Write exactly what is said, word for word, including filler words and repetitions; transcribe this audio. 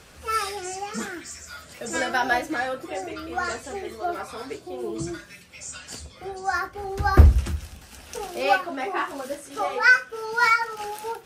Eu vou levar mais maior do que biquíni. Dessa vez vou levar só um biquíni. Ei, como é que arruma desse jeito?